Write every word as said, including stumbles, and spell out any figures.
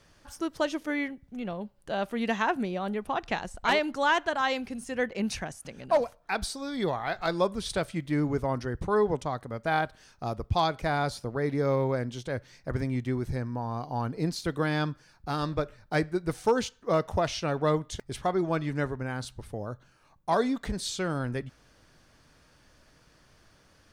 Absolute pleasure for you, you know, uh, for you to have me on your podcast. I am glad that I am considered interesting enough. Oh, absolutely you are. I, I love the stuff you do with Andre Proulx. We'll talk about that. Uh, the podcast, the radio, and just uh, everything you do with him uh, on Instagram. Um, but I, the, the first uh, question I wrote is probably one you've never been asked before. Are you concerned that